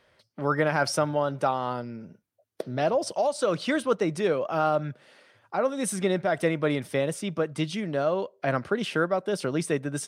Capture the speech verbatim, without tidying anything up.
We're going to have someone don medals. Also, here's what they do. Um, I don't think this is going to impact anybody in fantasy, but did you know, and I'm pretty sure about this, or at least they did this